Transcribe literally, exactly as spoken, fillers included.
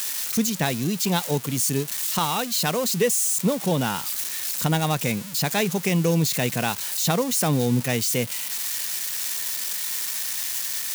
藤田雄一がお送りする「はーい社労士です」のコーナー。神奈川県社会保険労務士会から社労士さんをお迎えして